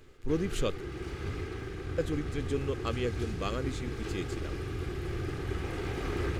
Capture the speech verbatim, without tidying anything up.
প্রদীপ সরকার চরিত্রের জন্য আমি একজন বাঙালি শিল্পী চেয়েছিলাম।